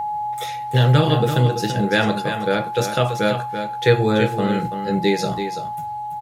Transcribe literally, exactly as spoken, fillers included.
In Andorra befindet sich ein Wärmekraftwerk, das Kraftwerk Teruel von Endesa.